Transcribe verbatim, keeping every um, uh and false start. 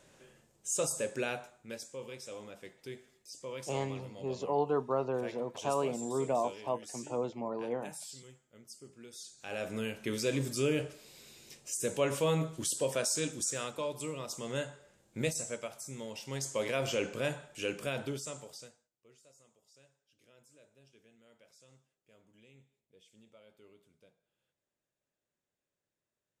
Ça, c'était plate, mais c'est pas vrai que ça va m'affecter. C'est pas vrai que ça va manger mon bonheur. And his older brothers O'Kelly and Rudolph helped compose more lyrics. Assumer un petit peu plus à l'avenir, que vous allez vous dire, c'était pas le fun, ou c'est pas facile, ou c'est encore dur en ce moment, mais ça fait partie de mon chemin, c'est pas grave, je le prends, puis je le prends à deux cents pour cent. Pas juste à cent pour cent, je grandis là-dedans, je deviens une meilleure personne, puis en bout de ligne, ben, je finis par être heureux tout le temps.